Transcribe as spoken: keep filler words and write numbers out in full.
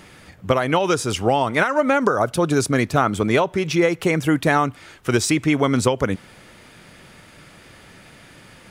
But I know this is wrong. And I remember, I've told you this many times, when the L P G A came through town for the C P Women's Open,